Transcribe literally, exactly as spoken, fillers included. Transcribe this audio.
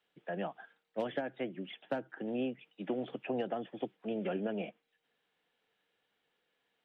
있다며 러시아 제육십사 근위이동소총여단 소속 군인 열 명에